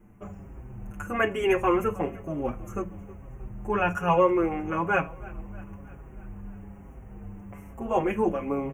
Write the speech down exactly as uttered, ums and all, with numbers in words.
คือมันดีในความรู้สึกของกูอ่ะคือกูรักเขาอะมึงแล้วแบบกูบอกไม่ถูกอะมึง